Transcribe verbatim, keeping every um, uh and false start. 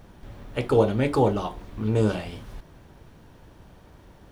ไอ้โกรธอะไม่โกรธหรอกมันเหนื่อย